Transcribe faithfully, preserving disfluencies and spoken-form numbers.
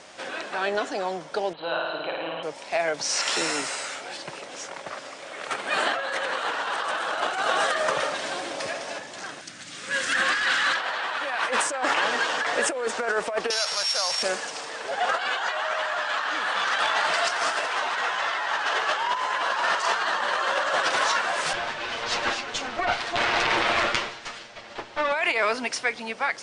I mean, nothing on God's earth would get me into a pair of skis. Yeah, it's, uh, it's always better if I do that myself, yeah. Alrighty, I wasn't expecting you back.